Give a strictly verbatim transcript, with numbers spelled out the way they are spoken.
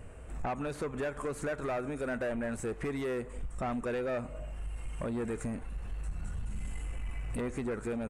आपने इस ऑब्जेक्ट को सिलेक्ट लाजमी करना टाइमलाइन से, फिर ये काम करेगा। और ये देखें एक ही झटके में